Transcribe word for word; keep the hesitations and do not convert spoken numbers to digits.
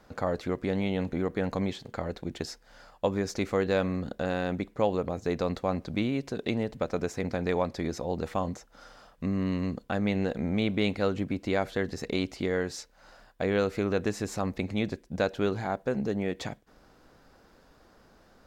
card, European Union, European Commission card, which is obviously for them a big problem as they don't want to be in it, but at the same time they want to use all the funds. Um, I mean, me being L G B T after this eight years, I really feel that this is something new that, that will happen, the new chapter.